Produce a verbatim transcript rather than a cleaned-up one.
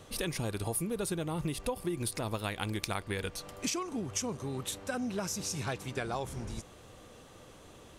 nicht entscheidet, hoffen wir, dass ihr danach nicht doch wegen Sklaverei angeklagt werdet. Schon gut, schon gut. Dann lasse ich sie halt wieder laufen, die...